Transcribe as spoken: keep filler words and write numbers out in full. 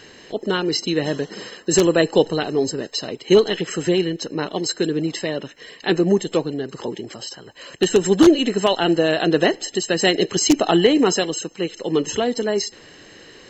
opnames die we hebben, we zullen wij koppelen aan onze website. Heel erg vervelend, maar anders kunnen we niet verder. En we moeten toch een uh, begroting vaststellen. Dus we voldoen in ieder geval aan de, aan de wet. Dus wij zijn in principe alleen maar zelfs verplicht om een besluitenlijst